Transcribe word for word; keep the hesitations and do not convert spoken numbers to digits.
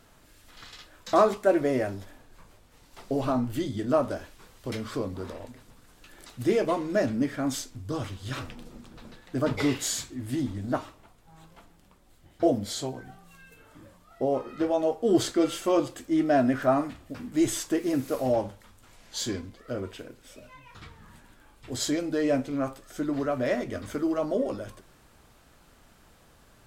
Allt är väl, och han vilade på den sjunde dagen. Det var människans början. Det var Guds vila. Omsorg. Och det var något oskuldsfullt i människan. Hon visste inte av synd, överträdelse. Och synd är egentligen att förlora vägen, förlora målet.